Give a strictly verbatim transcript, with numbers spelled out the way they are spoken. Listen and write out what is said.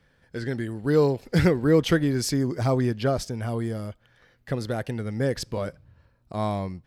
it's going to be real, real tricky to see how he adjusts and how he uh, comes back into the mix. But um,